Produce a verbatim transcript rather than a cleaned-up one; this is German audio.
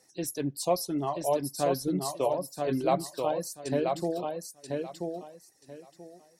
ist im Zossener Ortsteil Sünzdorf im Landkreis Teltow